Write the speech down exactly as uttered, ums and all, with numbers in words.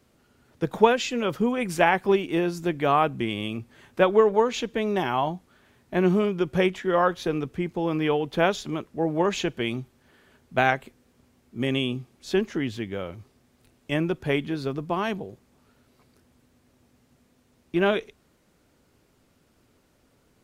The question of who exactly is the God being that we're worshiping now, and whom the patriarchs and the people in the Old Testament were worshiping back many centuries ago in the pages of the Bible. You know,